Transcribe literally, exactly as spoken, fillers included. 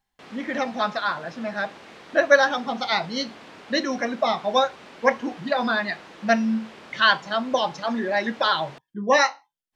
นี่คือทำความสะอาดแล้วใช่ไหมครับแล้วเวลาทำความสะอาดนี่ได้ดูกันหรือเปล่าเพราะว่าวัตถุที่เอามาเนี่ยมันขาดช้ำบอบช้ำหรืออะไรหรือเปล่าหรือว่า